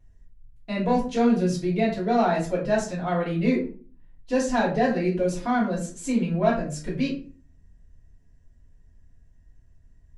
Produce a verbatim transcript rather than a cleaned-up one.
And both Joneses began to realize what Destin already knew, just how deadly those harmless-seeming weapons could be.